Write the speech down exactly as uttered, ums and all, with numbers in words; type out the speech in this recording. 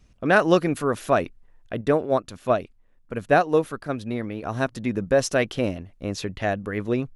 I'm not looking for a fight. I don't want to fight. But if that loafer comes near me, I'll have to do the best I can, answered Tad bravely.